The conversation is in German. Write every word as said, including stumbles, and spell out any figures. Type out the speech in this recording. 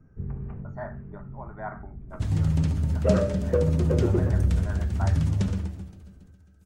Das Heft wird ohne Werbung finanziert.